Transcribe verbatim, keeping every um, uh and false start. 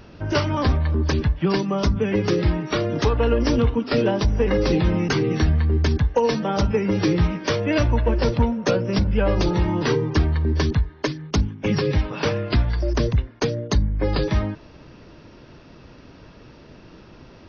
You're my baby. Oh my baby. Easy vibes.